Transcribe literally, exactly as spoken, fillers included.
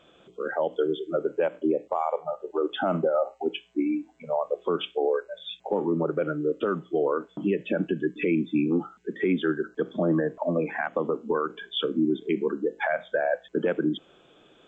for help. There was another deputy at the bottom of the rotunda, which would be, you know, on the first floor, and this courtroom would have been on the third floor. He attempted to tase you. The taser deployment, only half of it worked, so he was able to get past that. The deputies